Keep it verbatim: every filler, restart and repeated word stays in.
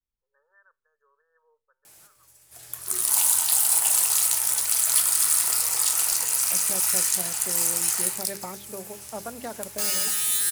अच्छा अच्छा अच्छा, तो ये सारे पांच लोगों अपन क्या करते हैं भाई,